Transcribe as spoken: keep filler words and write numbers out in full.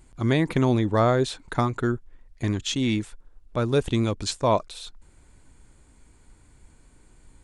A man can only rise, conquer, and achieve by lifting up his thoughts.